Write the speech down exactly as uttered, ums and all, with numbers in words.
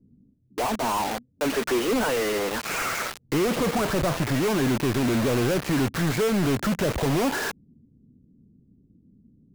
Bon, bah, ça me fait plaisir et... Et autre point très particulier, on a eu l'occasion de le dire déjà, tu es le plus jeune de toute la promo.